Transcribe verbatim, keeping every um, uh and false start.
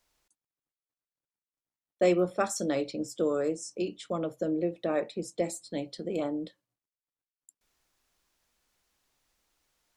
They were fascinating stories, each one of them lived out his destiny to the end.